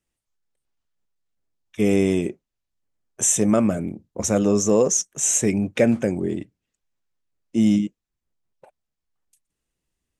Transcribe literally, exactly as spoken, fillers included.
que se maman. O sea, los dos se encantan, güey. Y